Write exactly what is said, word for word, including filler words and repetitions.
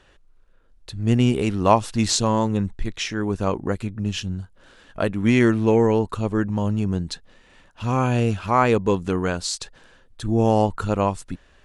To many a lofty song and picture without recognition I'd rear laurel-covered monument, high, high above the rest, to all cut off be